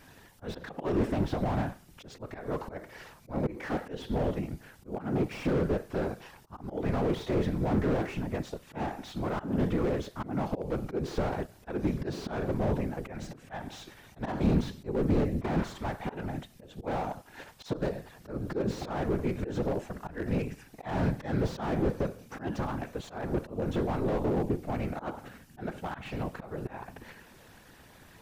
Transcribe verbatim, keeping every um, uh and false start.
There's a couple other things I want to just look at real quick. When we cut this molding, we want to make sure that the uh, molding always stays in one direction against the fence. And what I'm going to do is I'm going to hold the good side, that would be this side of the molding, against the fence. And that means it would be against my pediment as well, so that the good side would be visible from underneath. And then the side with the print on it, the side with the Windsor One logo, will be pointing up, and the flashing will cover that.